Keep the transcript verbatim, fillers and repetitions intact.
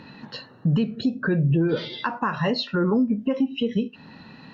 Des pics de apparaissent le long du périphérique.